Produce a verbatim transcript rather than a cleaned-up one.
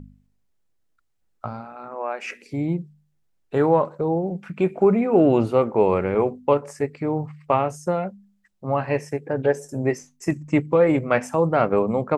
Ah, eu acho que eu, eu fiquei curioso agora. Eu, pode ser que eu faça uma receita desse, desse tipo aí, mais saudável. Eu nunca